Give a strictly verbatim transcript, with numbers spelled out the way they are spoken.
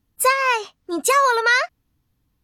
在，你叫我了吗？